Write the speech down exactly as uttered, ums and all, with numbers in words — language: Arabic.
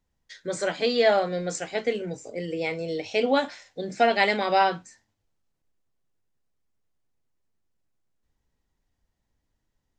مسرحية من المسرحيات المف... اللي يعني الحلوة، ونتفرج عليها مع بعض.